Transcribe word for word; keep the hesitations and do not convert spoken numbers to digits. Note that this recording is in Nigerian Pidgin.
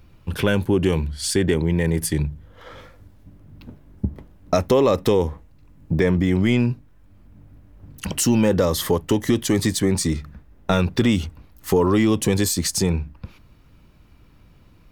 climb podium, say dem win anything. At all at all, dem bin win two medals for Tokyo twenty twenty and three for Rio twenty sixteen.